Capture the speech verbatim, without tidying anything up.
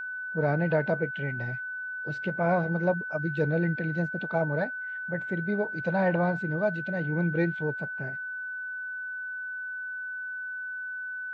पुराने डाटा पे ट्रेंड है. उसके पास मतलब अभी जनरल इंटेलिजेंस पे तो काम हो रहा है, बट फिर भी वो इतना एडवांस नहीं होगा जितना ह्यूमन ब्रेन सोच सकता है.